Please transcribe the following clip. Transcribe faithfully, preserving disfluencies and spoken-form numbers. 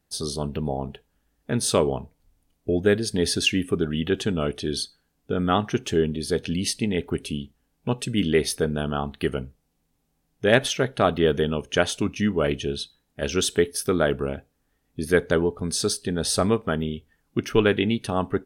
on demand, and so on. All that is necessary for the reader to note is the amount returned is at least in equity, not to be less than the amount given. The abstract idea then of just or due wages, as respects the labourer, is that they will consist in a sum of money which will at any time procure